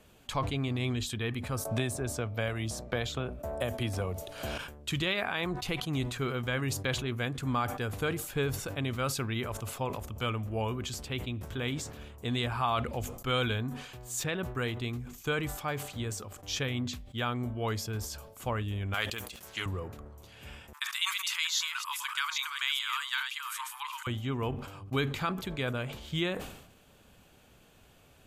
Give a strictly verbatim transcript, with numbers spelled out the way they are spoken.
talking in English today because this is a very special episode. Today I'm taking you to a very special event to mark the thirty-fifth anniversary of the fall of the Berlin Wall, which is taking place in the heart of Berlin, celebrating thirty-five years of change, young voices for a united Europe. Europe will come together here